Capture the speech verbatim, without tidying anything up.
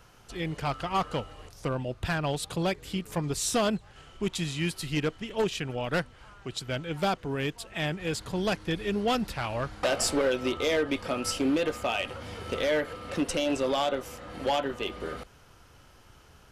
In Kaka'ako, thermal panels collect heat from the sun, which is used to heat up the ocean water, which then evaporates and is collected in one tower. That's where the air becomes humidified. The air contains a lot of water vapor.